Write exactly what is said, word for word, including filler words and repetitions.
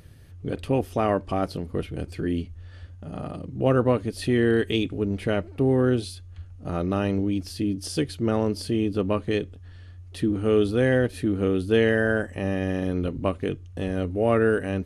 We got twelve flower pots, and of course we got three uh, water buckets here, eight wooden trap doors, uh, nine wheat seeds, six melon seeds, a bucket, two hose there, two hose there, and a bucket of water, and